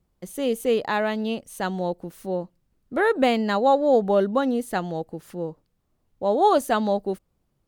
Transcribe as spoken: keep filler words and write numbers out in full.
seesei ara nye Samuel Kufuor. Bere bɛn na wɔwoo bɔɔlobɔni Samuel Kufuor? Wɔwoo Samuel Kufuor